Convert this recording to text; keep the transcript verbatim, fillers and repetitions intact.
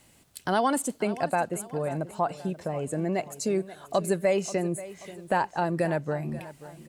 And I want us to think about this boy and the part he plays and the next two observations that I'm going to bring.